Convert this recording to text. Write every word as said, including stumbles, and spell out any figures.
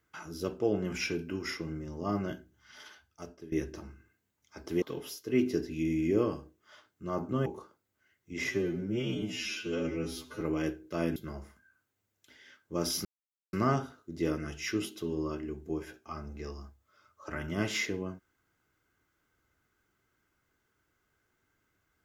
заполнивший душу Миланы ответом. Ответ, что встретит ее на одной еще меньше раскрывает тайну снов. Во снах, где она чувствовала любовь ангела, хранящего